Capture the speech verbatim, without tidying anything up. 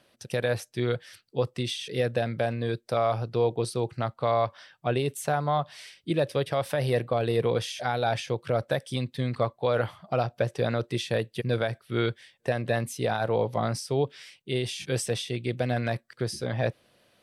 keresztül, ott is érdemben nőtt a dolgozóknak a, a létszáma, illetve hogyha a fehér galléros állásokra tekintünk, akkor alapvetően ott is egy növekvő tendenciáról van szó, és összességében ennek köszönhet